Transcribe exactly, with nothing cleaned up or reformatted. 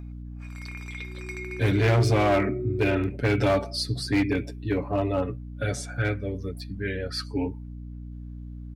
Eleazar ben Pedad succeeded Yohanan as head of the Tiberias school.